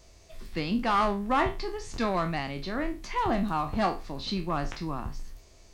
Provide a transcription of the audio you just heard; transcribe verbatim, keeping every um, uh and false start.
Think I'll write to the store manager and tell him how helpful she was to us.